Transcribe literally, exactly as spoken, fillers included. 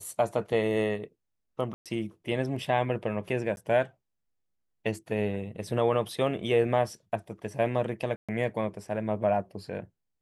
hasta te, por ejemplo, si tienes mucha hambre pero no quieres gastar, este, es una buena opción y es más, hasta te sabe más rica la comida cuando te sale más barato, o sea.